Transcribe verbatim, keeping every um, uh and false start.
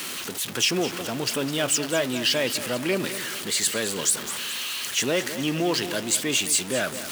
Почему? Потому что, не обсуждая, не решая эти проблемы вместе с производством, человек не может обеспечить себя